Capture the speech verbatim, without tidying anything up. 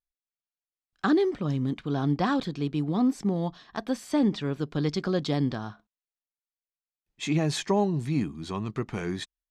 Unemployment will undoubtedly be once more at the centre of the political agenda. She has strong views on the proposed